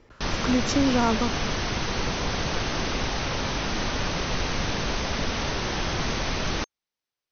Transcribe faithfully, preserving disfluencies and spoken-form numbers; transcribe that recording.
включи жаба